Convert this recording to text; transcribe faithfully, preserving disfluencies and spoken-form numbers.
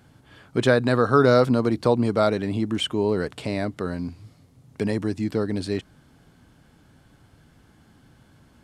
which I had never heard of. Nobody told me about it in Hebrew school or at camp or in B'nai B'rith youth organization.